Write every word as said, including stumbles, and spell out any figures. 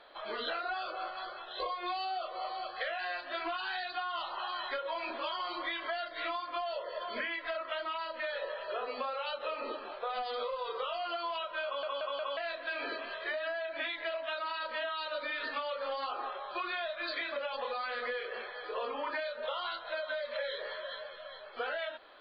मुशर्रफ सुन लो, एक दिन आएगा कि तुम कौम की बेटियों को नीकर पहना के रंबरातुन दौड़वाते हो। एक दिन तेरे नीकर पहना के आलमीज नौजवान तुझे इसी तरह बुलाएंगे और मुझे दांत से देखे।